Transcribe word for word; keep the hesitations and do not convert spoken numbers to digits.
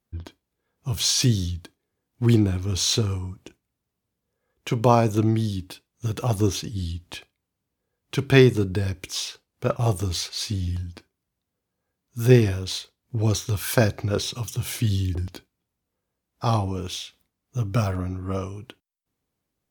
of seed we never sowed, to buy the meat that others eat, to pay the debts that others sealed. Theirs was the fatness of the field, ours the barren road.